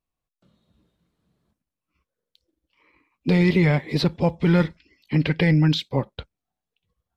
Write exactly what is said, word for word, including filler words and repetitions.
The area is a popular entertainment spot.